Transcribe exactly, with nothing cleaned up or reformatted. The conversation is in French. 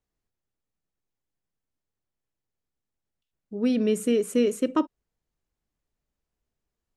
Oui, mais c'est c'est c'est pas